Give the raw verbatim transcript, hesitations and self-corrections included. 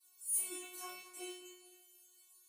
Fyrkantig.